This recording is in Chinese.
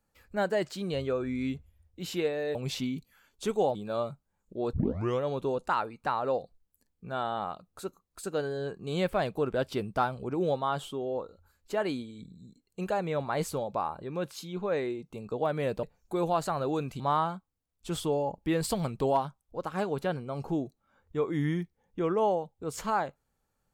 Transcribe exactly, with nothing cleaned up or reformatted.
那在今年由于一些东西，结果你呢，我没有那么多大鱼大肉，那这这个年夜饭也过得比较简单，我就问我妈说，家里应该没有买什么吧，有没有机会点个外面的东西？规划上的问题，妈就说别人送很多啊，我打开我家冷冻库，有鱼有肉有菜，